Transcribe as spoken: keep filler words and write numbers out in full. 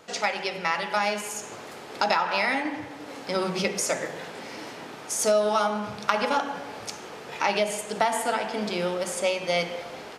Try to give Matt advice about Aaron, it would be absurd. So um, I give up. I guess the best that I can do is say that